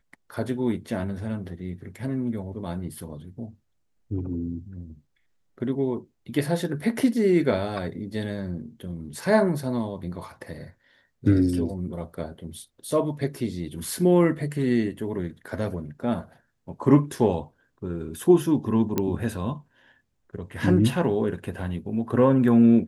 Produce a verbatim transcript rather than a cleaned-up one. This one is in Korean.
가지고 있지 않은 사람들이 그렇게 하는 경우도 많이 있어가지고. 음, 음. 그리고 이게 사실은 패키지가 이제는 좀 사양 산업인 것 같아. 이제 음, 조금 뭐랄까 좀 서브 패키지, 좀 스몰 패키지 쪽으로 가다 보니까 뭐 그룹 투어, 그 소수 그룹으로 해서 그렇게 한 음, 차로 이렇게 다니고 뭐 그런 경우